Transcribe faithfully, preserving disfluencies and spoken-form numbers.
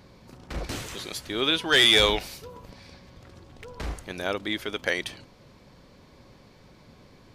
Just gonna steal this radio, and that'll be for the paint.